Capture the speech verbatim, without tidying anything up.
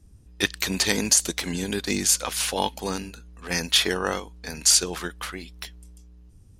It contains the communities of Falkland, Ranchero, and Silver Creek.